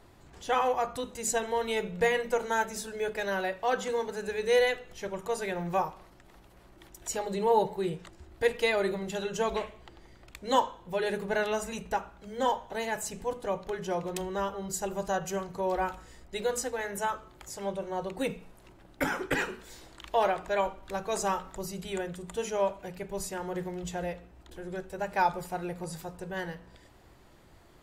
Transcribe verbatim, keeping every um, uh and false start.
Ciao a tutti salmoni e bentornati sul mio canale. Oggi, come potete vedere, c'è qualcosa che non va. Siamo di nuovo qui. Perché ho ricominciato il gioco? No, voglio recuperare la slitta. No, ragazzi, purtroppo il gioco non ha un salvataggio ancora. Di conseguenza sono tornato qui. Ora però la cosa positiva in tutto ciò è che possiamo ricominciare, tra virgolette, da capo e fare le cose fatte bene.